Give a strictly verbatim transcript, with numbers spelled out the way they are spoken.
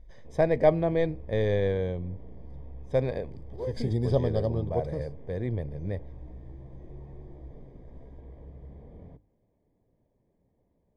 Σαν έκαναμε. Ε, σαν, ε, ξεκινήσαμε να κάνουμε το podcast. Περίμενε, ναι.